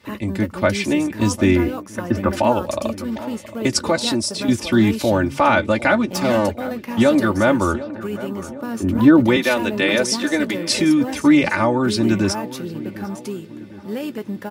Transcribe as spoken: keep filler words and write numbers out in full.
in good questioning is the is the follow-up. It's questions two, three, four, and five. Like I would tell younger members, you're way down the dais, you're going to be two, three hours into this.